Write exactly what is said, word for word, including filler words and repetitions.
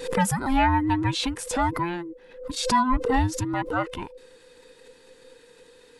Presently I remember Shink's telegram, which still reposed in my pocket.